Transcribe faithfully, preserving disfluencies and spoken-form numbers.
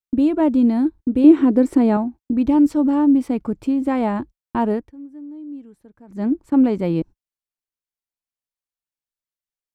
बेबादिनो बे हादोरसायाव बिधान सभा बिसायख'थि जाया आरो थोंजोङै मिरु सोरखारजों सामलायजायो।